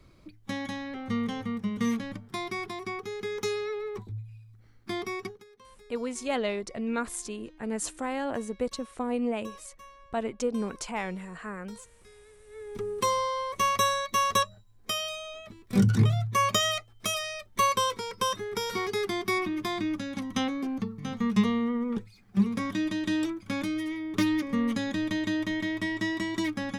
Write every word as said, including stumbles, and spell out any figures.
It was yellowed and musty and as frail as a bit of fine lace, but it did not tear in her hands.